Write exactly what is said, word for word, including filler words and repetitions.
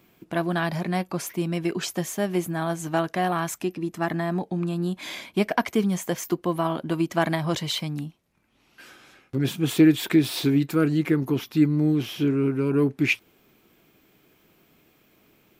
Pravonádherné kostýmy. Vy už jste se vyznal z velké lásky k výtvarnému umění. Jak aktivně jste vstupoval do výtvarného řešení? My jsme si vždycky s výtvarníkem kostýmů, s Dodou Pišt